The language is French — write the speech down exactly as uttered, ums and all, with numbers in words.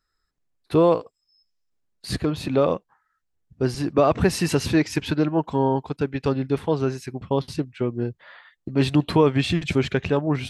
Toi, c'est comme si là, vas-y, bah après si ça se fait exceptionnellement quand, quand tu habites en Île-de-France, vas-y, c'est compréhensible, tu vois, mais imaginons toi à Vichy, tu vas jusqu'à Clermont